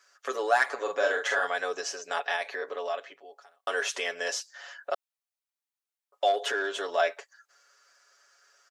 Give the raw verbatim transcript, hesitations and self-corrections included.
for the lack of a better term, I know this is not accurate, but a lot of people will kind of understand this. Uh, altars or like